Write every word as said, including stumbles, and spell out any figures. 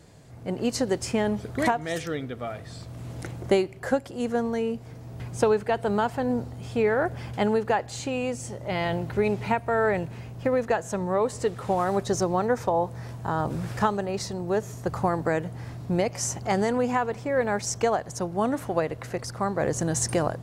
In each of the tin it's a great cups, measuring device. They cook evenly. So we've got the muffin here, and we've got cheese and green pepper, and here we've got some roasted corn, which is a wonderful um, combination with the cornbread mix. And then we have it here in our skillet. It's a wonderful way to fix cornbread, is in a skillet.